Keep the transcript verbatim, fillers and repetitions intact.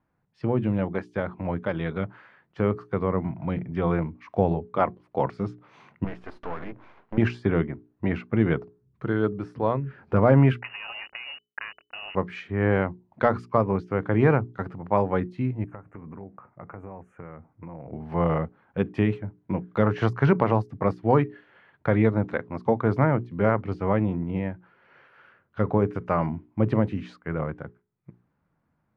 Сегодня у меня в гостях мой коллега, человек, с которым мы делаем школу Karpov Courses вместе с Толей, Миша Серегин. Миш, привет. Привет, Беслан. Давай, Миш, вообще, как складывалась твоя карьера, как ты попал в ай ти и как ты вдруг оказался ну, в эдтехе? Ну, короче, расскажи, пожалуйста, про свой карьерный трек. Насколько я знаю, у тебя образование не какое-то там математическое, давай так.